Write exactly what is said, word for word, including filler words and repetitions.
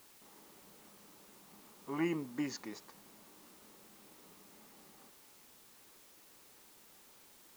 Limp Bizkit